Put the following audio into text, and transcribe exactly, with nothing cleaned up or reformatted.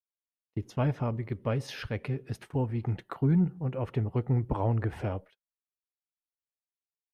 Die zweifarbige Beißschrecke ist vorwiegend grün und auf dem Rücken braun gefärbt.